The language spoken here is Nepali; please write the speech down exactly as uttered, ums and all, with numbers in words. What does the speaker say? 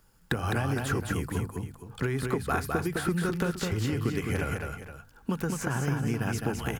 डहराले छोपिएको र यसको वास्तविक सुन्दरता छेलिएको देखेर म त साह्रै निराश भएँ।